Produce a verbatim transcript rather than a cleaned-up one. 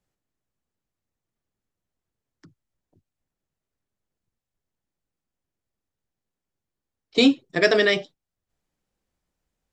Sí, acá también hay.